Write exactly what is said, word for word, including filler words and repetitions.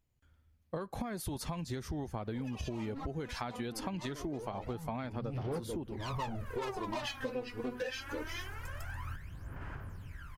而快速仓颉输入法的用户也不会察觉仓颉输入法会妨碍他的打字速度。